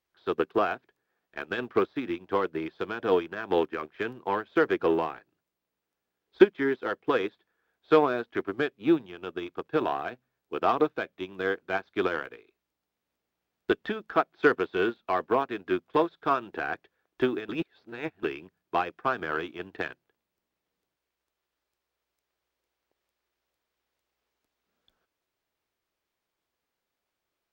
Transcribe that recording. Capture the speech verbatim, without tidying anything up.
of the cleft, and then proceeding toward the cemento-enamel junction or cervical line. Sutures are placed so as to permit union of the papillae without affecting their vascularity. The two cut surfaces are brought into close contact to elicit healing by primary intent.